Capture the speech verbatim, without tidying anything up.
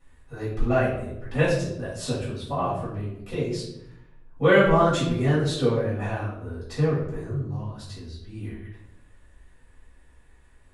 They politely protested that such was far from being the case, whereupon she began the story of how the Terrapin lost his beard.